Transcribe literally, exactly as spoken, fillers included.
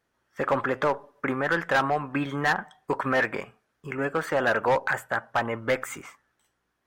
Se completó primero el tramo Vilna-Ukmergė y luego se alargó hasta Panevėžys.